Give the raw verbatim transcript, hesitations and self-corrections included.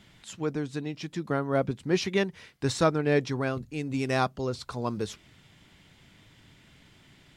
Withers an inch or two. Grand Rapids, Michigan. The southern edge around Indianapolis, Columbus.